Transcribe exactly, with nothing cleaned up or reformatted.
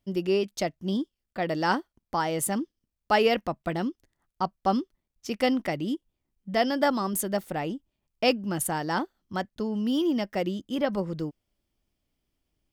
ಇದರೊಂದಿಗೆ ಚಟ್ನಿ, ಕಡಲಾ, ಪಾಯಸಂ, ಪಯರ್ ಪಪ್ಪಡಂ, ಅಪ್ಪಂ, chicken curry, ದನದ ಮಾಂಸದ ಫ್ರೈ, ಎಗ್ ಮಸಾಲಾ ಮತ್ತು ಮೀನಿನ ಕರಿ ಇರಬಹುದು.